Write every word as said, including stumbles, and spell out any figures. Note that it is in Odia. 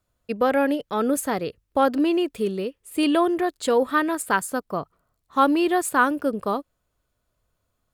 ବିବରଣୀ ଅନୁସାରେ ପଦ୍ମିନୀ ଥିଲେ ସିଲୋନ୍‌ର ଚୌହାନ ଶାସକ ହମିର ସାଙ୍କ୍‌ଙ୍କ ।